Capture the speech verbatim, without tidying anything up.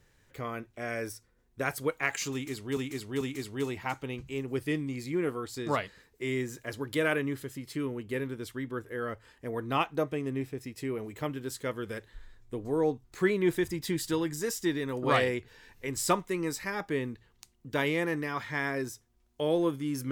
Con as that's what actually is really is really is really happening in within these universes, right? Is as we get out of New fifty-two and we get into this rebirth era and we're not dumping the New fifty-two and we come to discover that the world pre-New fifty-two still existed in a way, right. And something has happened. Diana now has all of these